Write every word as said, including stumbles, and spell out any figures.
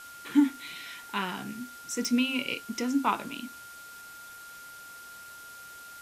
um, so to me, it doesn't bother me.